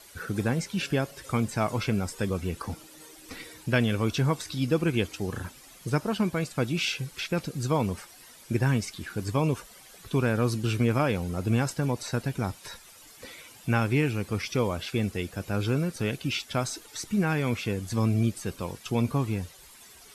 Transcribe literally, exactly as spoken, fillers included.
Gdański świat końca osiemnastego wieku. Daniel Wojciechowski, dobry wieczór. Zapraszam Państwa dziś w świat dzwonów, gdańskich dzwonów, które rozbrzmiewają nad miastem od setek lat. Na wieżę kościoła świętej Katarzyny co jakiś czas wspinają się dzwonnicy, to członkowie